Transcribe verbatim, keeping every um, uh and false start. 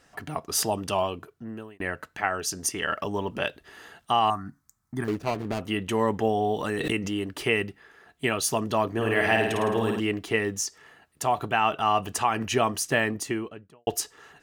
about the Slumdog Millionaire comparisons here a little bit. Um, you know, you're talking about the adorable Indian kid. You know, Slumdog Millionaire had adorable Indian kids. Talk about uh, the time jumps then to adult